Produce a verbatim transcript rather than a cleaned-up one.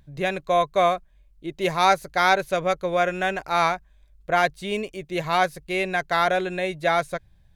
अध्ययन कऽ कऽ इतिहासकारसभक वर्णन आ प्राचीन इतिहासके नकारल नहि जा सकैत अछि।